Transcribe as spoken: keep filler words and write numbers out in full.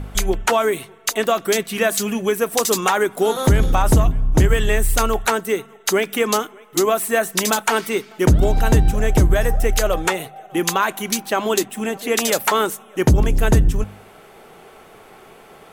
You will worry. Endo grand chile sulu weze photo marry go grand passo. Maryland Sano Kante. Grand Kema. River says Nima Kante. The bon kind of tune get ready to take care of man. The mark be chamo the tune cheering your fans. The pommy kind of tune.